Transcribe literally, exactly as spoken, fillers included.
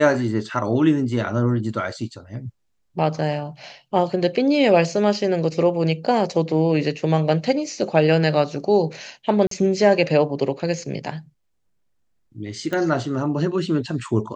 해야지 이제 잘 어울리는지 안 어울리는지도 알 수 있잖아요. 맞아요. 아, 근데 삐님이 말씀하시는 거 들어보니까 저도 이제 조만간 테니스 관련해가지고 한번 진지하게 배워보도록 하겠습니다. 네, 시간 나시면 한번 해보시면 참 좋을 것